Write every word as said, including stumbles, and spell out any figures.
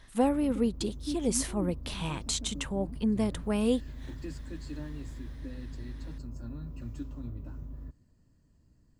Very ridiculous for a cat to talk in that way. 디스크 질환이 있을 때 제일 첫 증상은 경추통입니다.